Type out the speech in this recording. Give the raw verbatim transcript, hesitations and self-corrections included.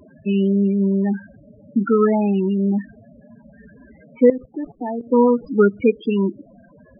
in grain. His disciples were picking